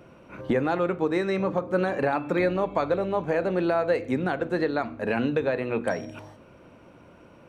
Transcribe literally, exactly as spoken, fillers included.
എന്നാൽ ഒരു പുതിയ നിയമഭക്തന് രാത്രിയെന്നോ പകലെന്നോ ഭേദമില്ലാതെ ഇന്ന് അടുത്ത് ചെല്ലാം രണ്ട് കാര്യങ്ങൾക്കായി.